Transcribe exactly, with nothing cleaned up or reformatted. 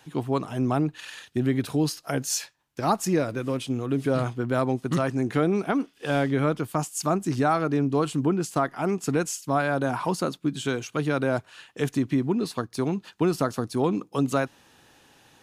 Mikrofon einen Mann, den wir getrost als Drahtzieher der deutschen Olympiabewerbung bezeichnen können. Er gehörte fast zwanzig Jahre dem Deutschen Bundestag an. Zuletzt war er der haushaltspolitische Sprecher der F D P-Bundestagsfraktion. Bundestagsfraktion und seit